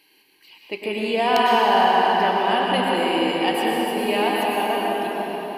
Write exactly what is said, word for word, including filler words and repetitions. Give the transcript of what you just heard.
Te quería llamar desde hace unos días para platicar.